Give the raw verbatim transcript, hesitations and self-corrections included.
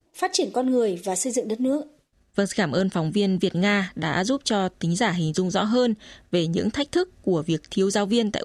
phát triển con người và xây dựng đất nước. Vâng, cảm ơn phóng viên Việt Nga đã giúp cho thính giả hình dung rõ hơn về những thách thức của việc thiếu giáo viên tại